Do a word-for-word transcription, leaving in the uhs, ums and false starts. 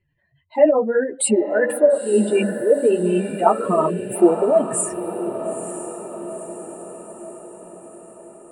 Head over to artful aging wargaming dot com for the links.